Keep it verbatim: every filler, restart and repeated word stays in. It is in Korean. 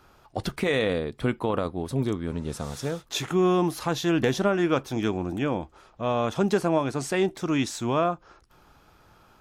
어떻게 될 거라고 송재우 위원은 예상하세요? 지금 사실 내셔널리그 같은 경우는요. 어, 현재 상황에서 세인트루이스와